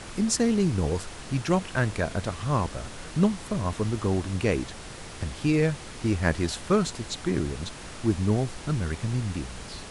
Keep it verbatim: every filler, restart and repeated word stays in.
In sailing north, he dropped anchor at a harbour not far from the Golden Gate, and here he had his first experience with North American Indians.